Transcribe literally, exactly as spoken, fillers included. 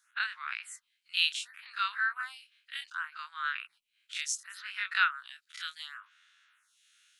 Otherwise, nature can go her way, and I go mine, just as we have gone up till now.